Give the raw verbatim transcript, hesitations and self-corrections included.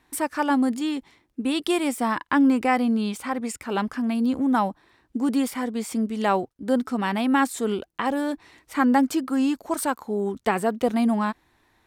आसा खालामो दि बे गेरेजआ आंनि गारिनि सार्भिस खालामखांनायनि उनाव गुदि सार्भिसिं बिलआव दोनखोमानाय मासुल आरो सानदांथि गैयै खर्साखौ दाजाबदेरनाय नङा।